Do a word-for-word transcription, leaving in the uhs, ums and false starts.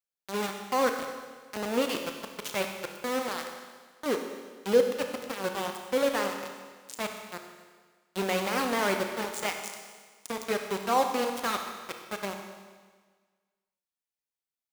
More important, and immediately put the shape of the full line. two. Look at the paragraph full of angles. Second. You may now marry the princess, since you have dissolved the enchantment which prevents.